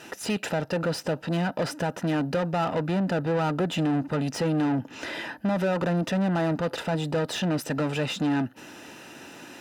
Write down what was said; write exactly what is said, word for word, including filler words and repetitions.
Sekcji czwartego stopnia ostatnia doba objęta była godziną policyjną. Nowe ograniczenia mają potrwać do trzynastego września.